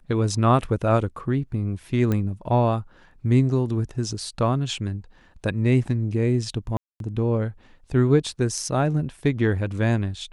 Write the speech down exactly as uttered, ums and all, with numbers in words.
It was not without a creeping feeling of awe, mingled with his astonishment, that Nathan gazed upon the door through which this silent figure had vanished.